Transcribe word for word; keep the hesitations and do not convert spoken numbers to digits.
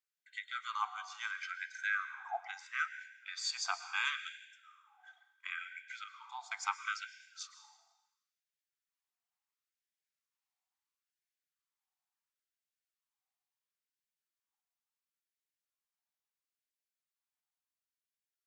Quelqu'un viendra me le dire et j'arrêterai un grand plaisir. Et si ça plaît, et le plus important c'est que ça me plaise.